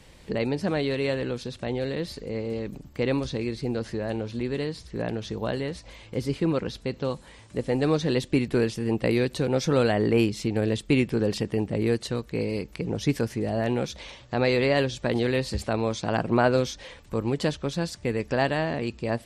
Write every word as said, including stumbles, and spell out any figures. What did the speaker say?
La inmensa mayoría de los españoles eh, queremos seguir siendo ciudadanos libres, ciudadanos iguales, exigimos respeto, defendemos el espíritu del setenta y ocho, no solo la ley, sino el espíritu del setenta y ocho que, que nos hizo ciudadanos. La mayoría de los españoles estamos alarmados por muchas cosas que declara y que hace